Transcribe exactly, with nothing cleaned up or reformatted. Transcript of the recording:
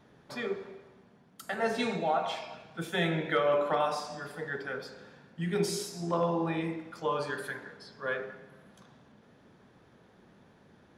Two. And as you watch the thing go across your fingertips, you can slowly close your fingers, right?